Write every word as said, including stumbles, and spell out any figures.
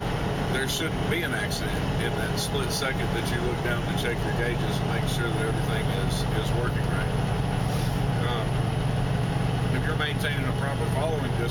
there shouldn't be an accident in that split second that you look down to check your gauges and make sure that everything is, is working right. Um, if you're maintaining a proper following distance,